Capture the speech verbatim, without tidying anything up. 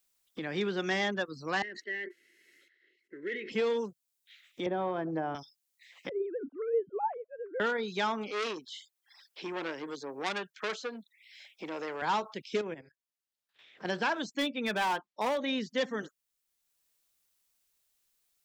You know, he was a man that was laughed at, ridiculed, you know, and, uh, and even through his life at a very young age, he, would, he was a wanted person. You know, they were out to kill him. And as I was thinking about all these different